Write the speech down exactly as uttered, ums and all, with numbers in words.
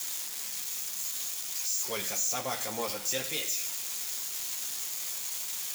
Сколько собака может терпеть?